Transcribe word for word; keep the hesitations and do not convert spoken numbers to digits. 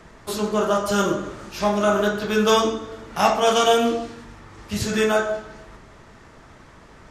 পরিশ্রম করে যাচ্ছেন সংগ্রামী নেতৃবৃন্দ। আপনারা জানেন কিছুদিন